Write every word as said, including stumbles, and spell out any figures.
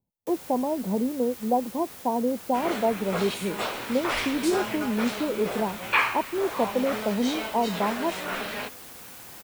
उस समय घड़ी में लगभग साढ़े चार बज रहे थे। मैं सीढ़ियों से नीचे उतरा, अपनी चप्पलें पहनी और बाहर